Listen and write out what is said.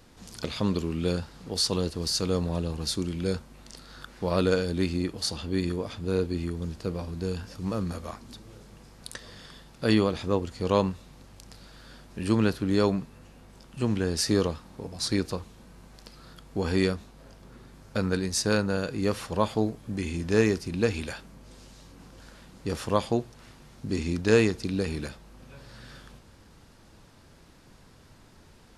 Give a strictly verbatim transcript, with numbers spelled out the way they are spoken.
الحمد لله والصلاة والسلام على رسول الله وعلى آله وصحبه وأحبابه ومن اتبع هداه، ثم أما بعد. أيها الأحباب الكرام، جملة اليوم جملة يسيرة وبسيطة، وهي أن الإنسان يفرح بهداية الله له، يفرح بهداية الله له.